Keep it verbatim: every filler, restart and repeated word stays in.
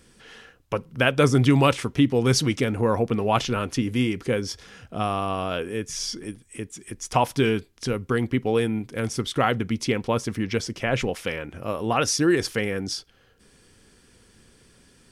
But that doesn't do much for people this weekend who are hoping to watch it on T V, because uh, it's it, it's it's tough to to bring people in and subscribe to B T N Plus if you're just a casual fan. Uh, a lot of serious fans